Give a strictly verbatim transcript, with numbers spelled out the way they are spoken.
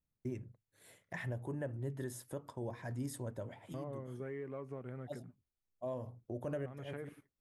اكيد. احنا كنا بندرس فقه وحديث وتوحيد و... اه زي الازهر هنا كده. اه، وكنا انا بنمتحن شايف فيه.